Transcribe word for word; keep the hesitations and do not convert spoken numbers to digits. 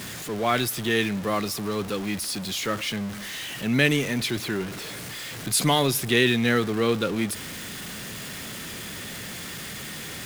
For wide is the gate and broad is the road that leads to destruction, and many enter through it. But small is the gate and narrow the road that leads